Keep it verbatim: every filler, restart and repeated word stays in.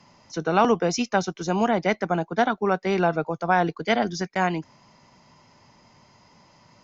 Laulupeo sihtasutuse mured ja ettepanekud ära kuulata, eelarve kohta vajalikud järeldused teha ning